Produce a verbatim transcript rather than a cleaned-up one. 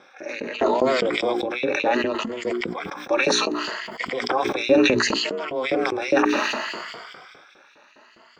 eh, el gobierno que va a ocurrir el año dos mil veinticuatro. Por eso es que estamos pidiendo y exigiendo al gobierno medidas